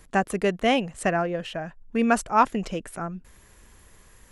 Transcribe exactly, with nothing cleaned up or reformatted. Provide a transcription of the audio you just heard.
"That's a good thing," said Alyosha. "We must often take some."